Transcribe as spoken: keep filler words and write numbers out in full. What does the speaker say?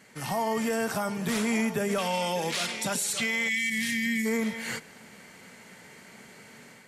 های غم دیده یا بد تسکین